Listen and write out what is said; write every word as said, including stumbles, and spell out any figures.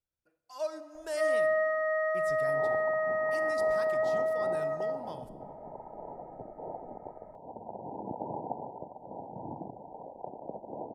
Oh man! It's a game changer. In this package, you'll find their lawnmower.